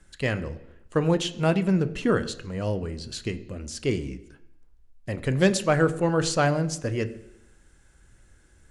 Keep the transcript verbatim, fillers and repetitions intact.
scandal, from which not even the purest may always escape unscathed. And convinced by her former silence that he had